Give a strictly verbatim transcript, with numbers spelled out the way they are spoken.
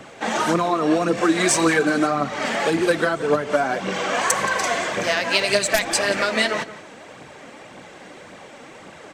went on and won it pretty easily, and then uh, they, they grabbed it right back. Yeah, again, it goes back to momentum.